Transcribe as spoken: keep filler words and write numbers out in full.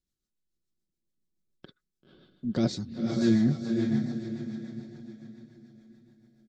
En casa. Sí.